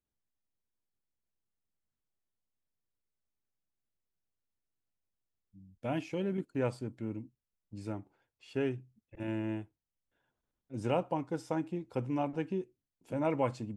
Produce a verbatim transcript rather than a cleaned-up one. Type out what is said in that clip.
Ben şöyle bir kıyas yapıyorum Gizem. Şey, eee, Ziraat Bankası sanki kadınlardaki Fenerbahçe gibi.